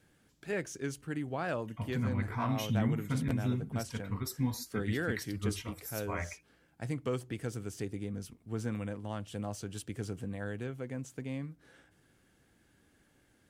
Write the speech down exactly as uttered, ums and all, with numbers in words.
picks is pretty wild, given how that would have just been out of the question for a year or two, just because I think both because of the state the game is, was in when it launched and also just because of the narrative against the game.